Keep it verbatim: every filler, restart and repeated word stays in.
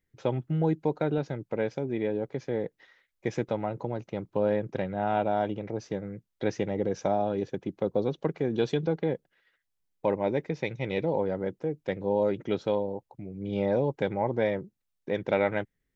son muy pocas las empresas, diría yo, que se, que se toman como el tiempo de entrenar a alguien recién, recién egresado y ese tipo de cosas, porque yo siento que por más de que sea ingeniero, obviamente tengo incluso como miedo o temor de entrar a una